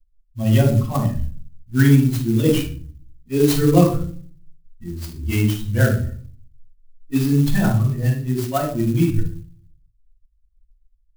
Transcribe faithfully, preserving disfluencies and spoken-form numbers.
My young client, Green's relation, is her lover, is engaged to marry her, is in town and is likely to meet her.